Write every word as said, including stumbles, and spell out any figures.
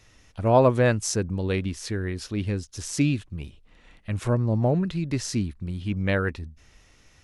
"At all events," said Milady seriously, "he has deceived me, and from the moment he deceived me he merited